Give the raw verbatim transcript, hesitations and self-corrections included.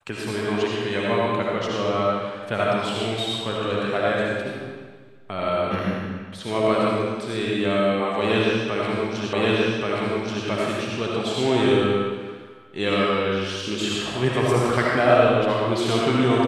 quels sont les dangers qu'il peut y avoir, donc à quoi je dois faire attention, sur quoi je dois être à l'aise et tout. Euh, parce que moi, par exemple, il y a un voyage, par exemple, où j'ai voyagé, par exemple, où j'ai pas fait du tout attention et, euh, et euh, je me suis retrouvé dans un trac là, genre je me suis un peu mis en